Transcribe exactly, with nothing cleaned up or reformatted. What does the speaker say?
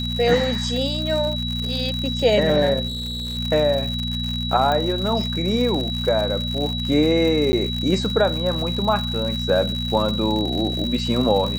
peludinho e pequeno, é, né? É. Aí eu não crio, cara, porque isso pra mim é muito marcante, sabe? Quando o, o bichinho morre.